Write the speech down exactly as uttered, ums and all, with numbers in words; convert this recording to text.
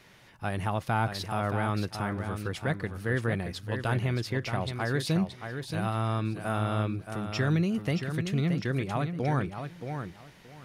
Uh, in Halifax, uh, in Halifax uh, around the time uh, of her first record. Very, very nice. Well, Don Hammond's here. Charles Ireson um, um, from Germany. Thank you for tuning in. Germany. Alec Bourne.